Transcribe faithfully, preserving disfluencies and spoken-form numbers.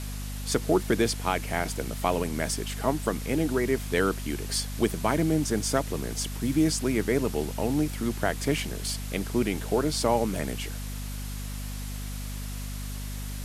Support for this podcast and the following message come from Integrative Therapeutics, with vitamins and supplements previously available only through practitioners, including Cortisol Manager.